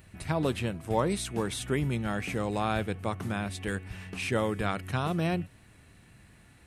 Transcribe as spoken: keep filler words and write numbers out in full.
intelligent voice. We're streaming our show live at buckmaster show dot com and